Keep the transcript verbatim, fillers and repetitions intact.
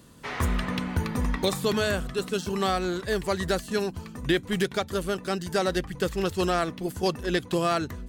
Au sommaire de ce journal, invalidation de plus de quatre-vingts candidats à la députation nationale pour fraude électorale